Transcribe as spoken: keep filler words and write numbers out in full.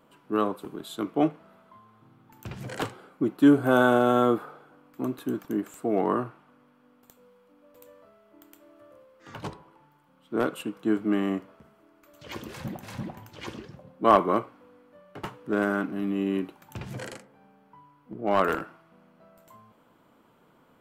It's relatively simple. We do have one, two, three, four. So that should give me lava. Then I need water.